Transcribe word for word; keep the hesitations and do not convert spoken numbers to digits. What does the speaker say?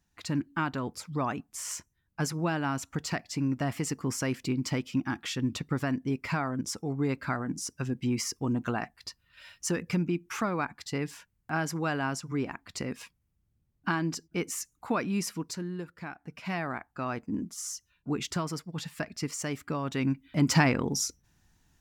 an adult's rights, as well as protecting their physical safety and taking action to prevent the occurrence or reoccurrence of abuse or neglect. So it can be proactive as well as reactive. And it's quite useful to look at the Care Act guidance, which tells us what effective safeguarding entails.